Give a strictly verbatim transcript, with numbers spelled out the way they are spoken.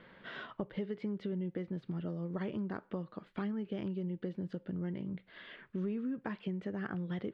or pivoting to a new business model, or writing that book, or finally getting your new business up and running, reroute back into that and let it